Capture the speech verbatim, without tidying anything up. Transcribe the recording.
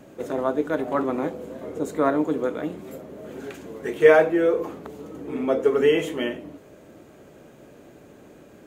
सर्वाधिक का रिकॉर्ड बना है, तो उसके बारे में कुछ बताइए। देखिए, आज मध्य प्रदेश में